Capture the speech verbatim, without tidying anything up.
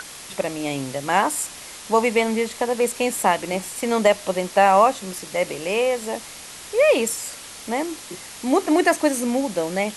para mim ainda, mas vou viver um dia de cada vez, quem sabe, né? Se não der para aposentar, ótimo, se der, beleza. E é isso, né? Muitas coisas mudam, né?